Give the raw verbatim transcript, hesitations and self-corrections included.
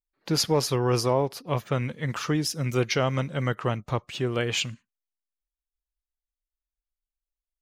This was a result of an increase in the German immigrant population.